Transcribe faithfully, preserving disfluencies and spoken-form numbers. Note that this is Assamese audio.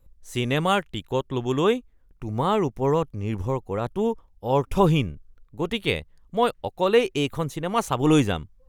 চিনেমাৰ টিকট ল'বলৈ তোমাৰ ওপৰত নিৰ্ভৰ কৰাটো অৰ্থহীন গতিকে মই অকলেই এইখন চিনেমা চাবলৈ যাম।